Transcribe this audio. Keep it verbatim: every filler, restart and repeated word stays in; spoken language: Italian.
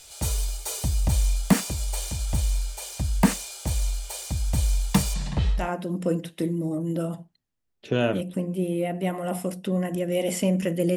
Un po' in tutto il mondo. Certo. E quindi abbiamo la fortuna di avere sempre delle